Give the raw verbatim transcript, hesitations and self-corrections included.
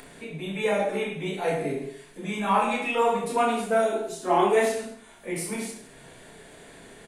B B R three, B I three. The నాలుగిట్లో which one is the strongest? It means